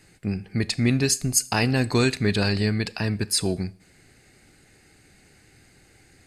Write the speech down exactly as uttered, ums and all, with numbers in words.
mit mindestens einer Goldmedaille mit einbezogen.